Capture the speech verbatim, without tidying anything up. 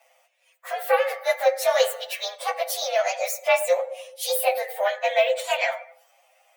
Confronted with her choice between cappuccino and espresso, she settled for an Americano.